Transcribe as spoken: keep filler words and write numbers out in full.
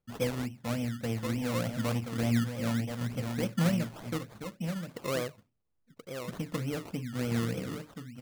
مساوي واي زائد عبارة عن يعني كده. Bueno, creo que no me quedo. Que podía ser